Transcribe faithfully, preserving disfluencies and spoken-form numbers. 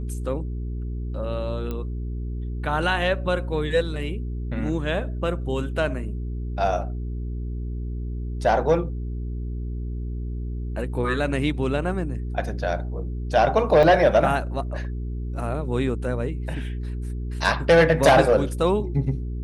पूछता हूँ। काला है पर कोयल नहीं, मुंह है पर बोलता नहीं। आ, चारकोल। अरे कोयला नहीं बोला ना मैंने। अच्छा चारकोल, चारकोल कोयला नहीं होता ना। हाँ वा- हाँ, वही होता है भाई। एक्टिवेटेड वापस चारकोल। पूछता हूँ।